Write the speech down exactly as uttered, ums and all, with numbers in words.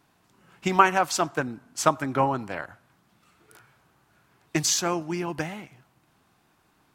He might have something, something going there. And so we obey.